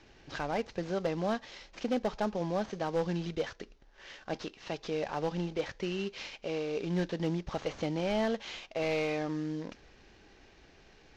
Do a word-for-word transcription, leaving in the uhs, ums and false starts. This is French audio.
travail, tu peux dire, ben moi, ce qui est important pour moi, c'est d'avoir une liberté. OK, fait que avoir une liberté, euh, une autonomie professionnelle, euh,